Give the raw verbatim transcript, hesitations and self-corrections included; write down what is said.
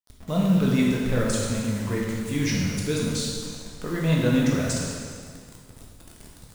London believed that Paris was making a great confusion of its business, but remained uninterested.